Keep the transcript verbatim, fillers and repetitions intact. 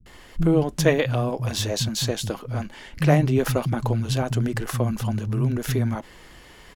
Pearl T L zesenzestig, een klein diafragma condensatormicrofoon van de beroemde firma